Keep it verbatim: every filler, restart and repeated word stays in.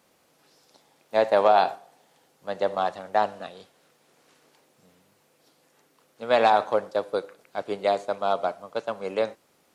แล้วแต่ว่ามันจะมาทางด้านไหนในเวลาคนจะฝึกอภิญญาสมาบัติมันก็ต้องมีเรื่อง